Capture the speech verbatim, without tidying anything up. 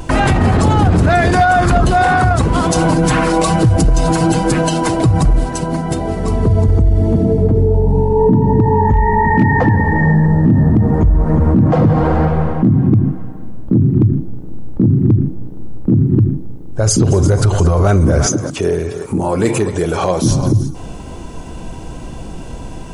دست قدرت خداوند است که مالک دلهاست.